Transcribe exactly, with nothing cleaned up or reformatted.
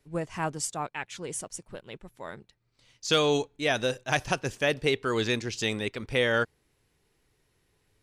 with how the stock actually subsequently performed. So, yeah, the I thought the Fed paper was interesting. They compare